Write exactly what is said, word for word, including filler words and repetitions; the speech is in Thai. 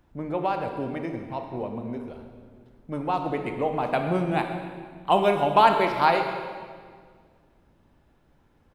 มึงก็ว่าแต่กูไม่นึกถึงครอบครัวมึงนึกเหรอมึงว่ากูไปติดโรคมาแต่มึงอะเอาเงินของบ้านไปใช้